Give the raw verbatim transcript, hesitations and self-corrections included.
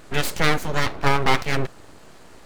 Just cancel that, going back in.